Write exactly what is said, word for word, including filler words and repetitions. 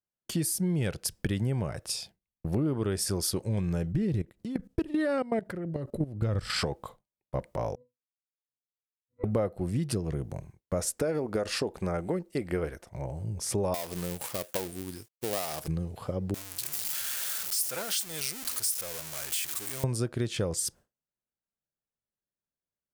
смерть принимать. Выбросился он на берег и прямо к рыбаку в горшок попал. Рыбак увидел рыбу, поставил горшок на огонь и говорит: «О, славная уха будет, славная уха будет». Страшно и жутко стало мальчику, и он закричал: